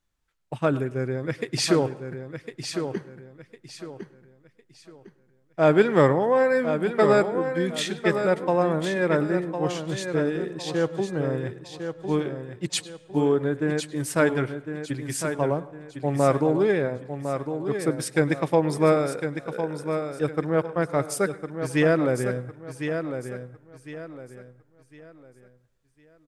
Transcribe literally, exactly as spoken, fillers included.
O halleder yani. İşi o. Yani. İşi o. Yani. İşi o. Yani. İşi o. Ha, bilmiyorum ama hani ha, bu kadar ama büyük yani, şirketler falan hani herhalde boşuna işte şey yapılmıyor yani. Şey yapılmıyor bu yani. iç bu ne denir insider bilgisi falan onlarda oluyor yani. Onlarda oluyor. Yoksa biz kendi kafamızla biz kendi kafamızla yatırım yapmaya kalksak bizi yerler yani. Bizi yerler yani. Bizi yerler yani. Bizi yerler yani.